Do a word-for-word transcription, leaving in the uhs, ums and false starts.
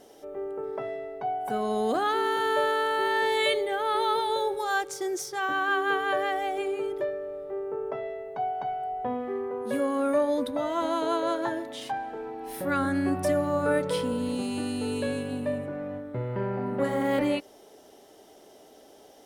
Though I know what's inside your old watch, front door key, wedding